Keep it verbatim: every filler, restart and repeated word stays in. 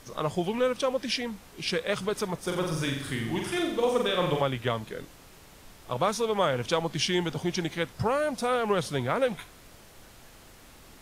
אנחנו עוברים ל-אלף תשע מאות תשעים, שאיך בעצם הצוות הזה התחיל? הוא התחיל באופן די רנדומלי גם כן. ארבעה עשר במאי אלף תשע מאות תשעים בתוכנית שנקראת Prime Time Wrestling. היה להם